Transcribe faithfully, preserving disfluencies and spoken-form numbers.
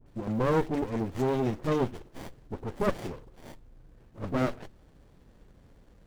The American and Israeli intelligence were professionals about